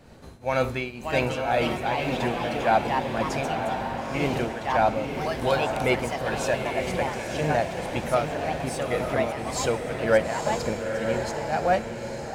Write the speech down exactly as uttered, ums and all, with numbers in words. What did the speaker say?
One of the things that I, I didn't do a good job of, my team, we didn't do a good job of, was making sure to set that expectation that just because people get pretty good so quickly right now, that it's going to continue to stay that way.